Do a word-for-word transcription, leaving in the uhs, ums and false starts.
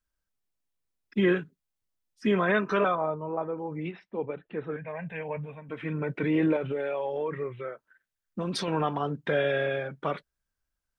Sì, eh. Sì, ma io ancora non l'avevo visto perché solitamente io guardo sempre film thriller e horror. Non sono un amante